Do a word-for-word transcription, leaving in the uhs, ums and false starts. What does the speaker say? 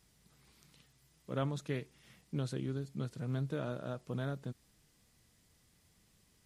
Oramos que nos ayudes nuestra mente a, a poner atención